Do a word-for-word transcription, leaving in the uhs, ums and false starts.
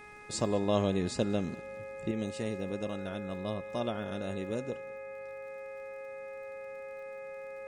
صلى الله عليه وسلم في من شهد بدرا لعل الله اطلع على أهل بدر